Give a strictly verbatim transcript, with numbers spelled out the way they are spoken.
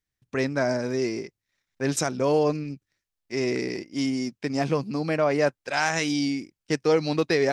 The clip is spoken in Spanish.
prenda de, del salón, eh, y tenías los números ahí atrás y que todo el mundo te vea